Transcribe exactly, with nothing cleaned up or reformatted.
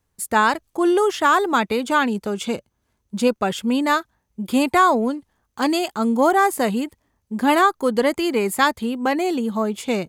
વિસ્તાર કુલ્લુ શાલ માટે જાણીતો છે, જે પશ્મિના, ઘેટાં ઊન અને અંગોરા સહિત ઘણા કુદરતી રેસાથી બનેલી હોય છે.